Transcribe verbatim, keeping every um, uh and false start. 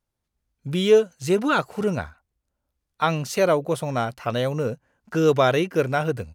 बियो जेबो आखु रोङा। आं सेराव गसंना थानायावनो गोबारै गोरना होदों।